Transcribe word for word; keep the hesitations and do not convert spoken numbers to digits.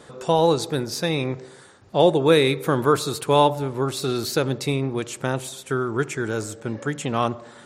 Paul has been saying all the way from verses twelve to verses seventeen, which Pastor Richard has been preaching on